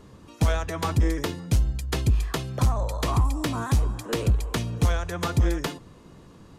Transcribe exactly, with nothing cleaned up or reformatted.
Fire them again. Power on my brain. Fire them again.